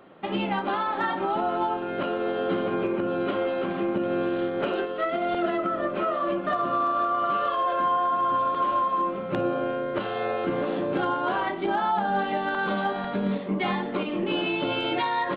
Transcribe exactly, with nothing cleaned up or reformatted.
Ginawahan mo.